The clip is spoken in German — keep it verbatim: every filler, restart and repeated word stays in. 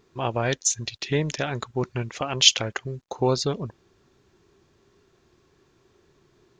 Arbeit sind die Themen der angebotenen Veranstaltungen, Kurse und